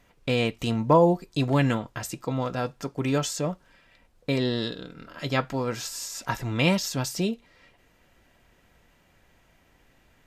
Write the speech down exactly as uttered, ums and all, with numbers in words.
eh, Teen Vogue. Y bueno, así como dato curioso, el, ya pues hace un mes o así,